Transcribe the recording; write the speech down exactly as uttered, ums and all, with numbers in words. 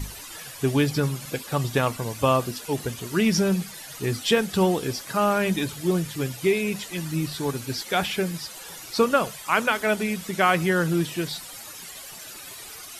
The wisdom that comes down from above is open to reason, is gentle, is kind, is willing to engage in these sort of discussions. So no, I'm not going to be the guy here who's just